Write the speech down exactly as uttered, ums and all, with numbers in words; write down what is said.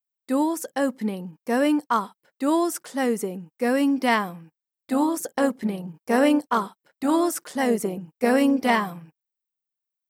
Doors opening, going up. Doors closing, going down. Doors opening, going up. Doors closing, going down.